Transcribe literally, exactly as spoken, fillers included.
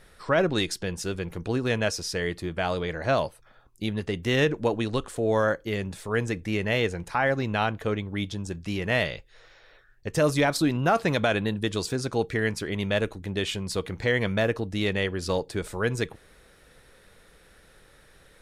incredibly expensive and completely unnecessary to evaluate her health. Even if they did, what we look for in forensic D N A is entirely non-coding regions of D N A. It tells you absolutely nothing about an individual's physical appearance or any medical condition, so comparing a medical D N A result to a forensic